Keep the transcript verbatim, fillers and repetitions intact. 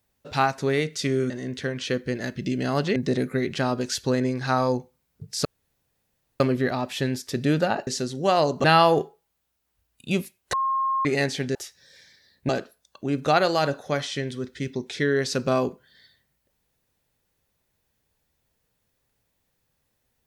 pathway to an internship in epidemiology and did a great job explaining how some of your options to do that this as well. But now you've answered it, but we've got a lot of questions with people curious about